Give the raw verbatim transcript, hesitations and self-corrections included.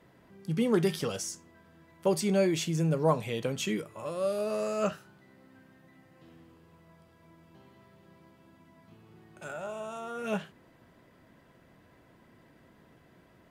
You're being ridiculous. Volta, you know she's in the wrong here, don't you? Uh... Uh...